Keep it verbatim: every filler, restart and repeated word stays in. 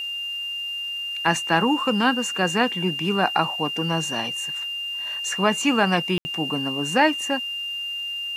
А старуха, надо сказать, любила охоту на зайцев. Схватила она перепуганного зайца